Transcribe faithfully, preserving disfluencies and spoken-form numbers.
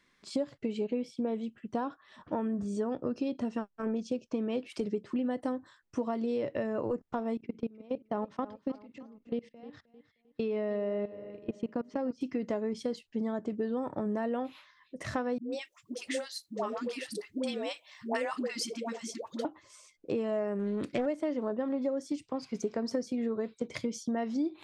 dire que j'ai réussi ma vie plus tard en me disant, ok, tu as fait un métier que tu aimais, tu t'es levé tous les matins pour aller euh, au travail que tu aimais, tu as enfin trouvé ce que tu voulais faire. Et, euh, et c'est comme ça aussi que tu as réussi à subvenir à tes besoins en allant travailler pour quelque chose, pour avoir quelque chose que tu aimais, alors que c'était pas facile pour toi. Et, euh, et ouais, ça, j'aimerais bien me le dire aussi. Je pense que c'est comme ça aussi que j'aurais peut-être réussi ma vie.